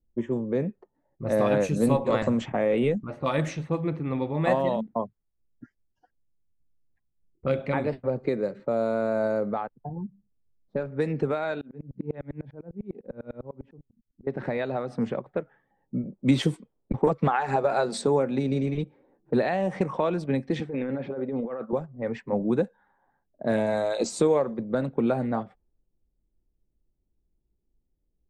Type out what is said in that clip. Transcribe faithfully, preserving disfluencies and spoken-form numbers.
بيشوف بنت. ما آه استوعبش البنت الصدمة اصلا يعني. مش حقيقيه. ما استوعبش صدمة ان باباه مات اه، يعني. اه، طيب حاجه كمل. شبه كده. فبعدها شاف بنت بقى، البنت دي هي منة شلبي. آه هو بيشوف، بيتخيلها بس مش اكتر. بيشوف خبط معاها بقى الصور ليه ليه ليه ليه. في الاخر خالص بنكتشف ان منة شلبي دي مجرد وهم، هي مش موجوده. آه الصور بتبان كلها انها